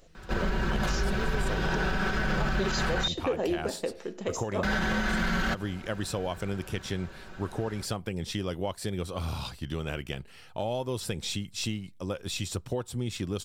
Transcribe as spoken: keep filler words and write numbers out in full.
Podcast, recording every every so often in the kitchen, recording something, and she like walks in and goes, "Oh, you're doing that again." All those things. She she she supports me. She listens